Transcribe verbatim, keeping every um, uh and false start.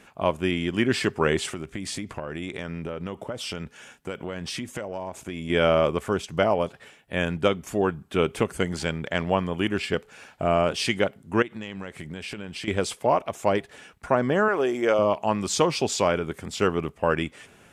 of the leadership race for the P C party, and uh, no question that when she fell off the uh, the first ballot and Doug Ford uh, took things and, and won the leadership, uh, she got great name recognition, and she has fought a fight primarily uh, on the social side of the Conservative Party